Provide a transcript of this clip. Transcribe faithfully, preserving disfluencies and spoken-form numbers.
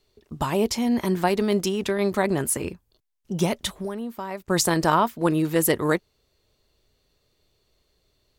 biotin, and vitamin D during pregnancy. Get twenty-five percent off when you visit Rich.